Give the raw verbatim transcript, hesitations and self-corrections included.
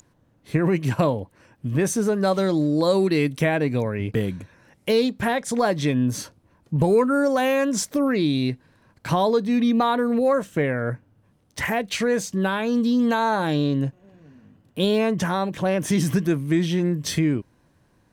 Here we go. This is another loaded category. Big. Apex Legends, Borderlands three, Call of Duty Modern Warfare, Tetris ninety-nine, and Tom Clancy's The Division two.